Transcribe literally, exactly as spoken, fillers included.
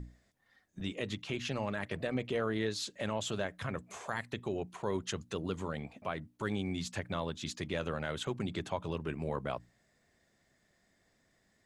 the educational and academic areas, and also that kind of practical approach of delivering by bringing these technologies together. And I was hoping you could talk a little bit more about